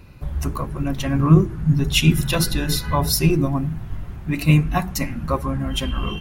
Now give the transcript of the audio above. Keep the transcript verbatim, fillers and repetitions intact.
The Governor-General, the Chief Justice of Ceylon, became Acting Governor-General.